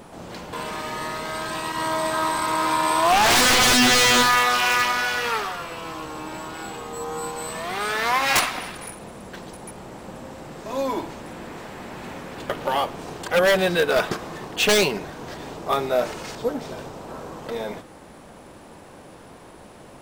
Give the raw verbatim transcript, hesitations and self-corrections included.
Ooh, a problem. I ran into the chain on the swing set and